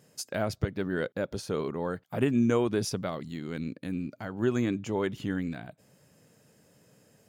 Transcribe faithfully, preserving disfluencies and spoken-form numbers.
aspect of your episode, or I didn't know this about you, and and I really enjoyed hearing that.